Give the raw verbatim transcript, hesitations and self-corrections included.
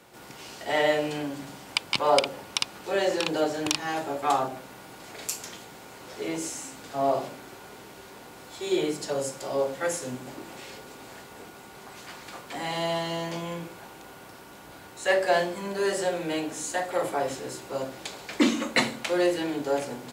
And but Buddhism doesn't have a God. Is uh, he is just a person. And second, Hinduism makes sacrifices, but Buddhism doesn't.